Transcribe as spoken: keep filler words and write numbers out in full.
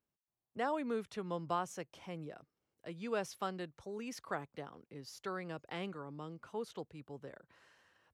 Now we move to Mombasa, Kenya. A U S-funded police crackdown is stirring up anger among coastal people there.